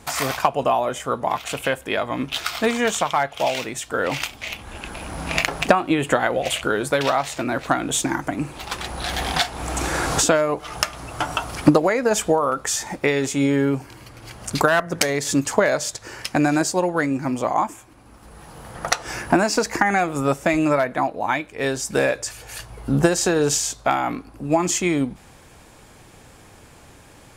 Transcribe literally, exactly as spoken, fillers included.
This is a couple dollars for a box of fifty of them. These are just a high quality screw. Don't use drywall screws. They rust and they're prone to snapping. So the way this works is you grab the base and twist, and then this little ring comes off. And this is kind of the thing that I don't like, is that this is, um, once you